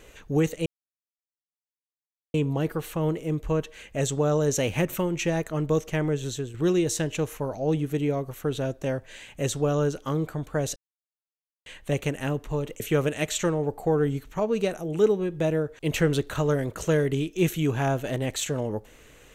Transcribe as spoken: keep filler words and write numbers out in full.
with a a microphone input as well as a headphone jack on both cameras. This is really essential for all you videographers out there, as well as uncompressed that can output. If you have an external recorder, you could probably get a little bit better in terms of color and clarity if you have an external recorder.